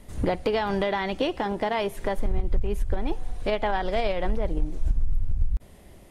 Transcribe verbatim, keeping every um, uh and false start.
గట్టిగా ఉండడానికి కంకర ఇసుక సిమెంట్ తీసుకొని ఏటవాలుగా వేయడం జరిగింది.